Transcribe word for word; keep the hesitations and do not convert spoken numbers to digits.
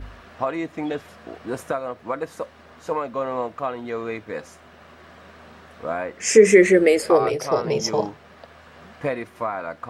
How do you think this this gonna? What if so, someone going calling you a rapist, right? 是是是，没错没错没错。Pedophile.